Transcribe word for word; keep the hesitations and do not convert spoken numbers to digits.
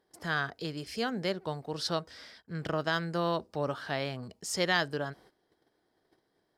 Esta edición del concurso Rodando por Jaén será durante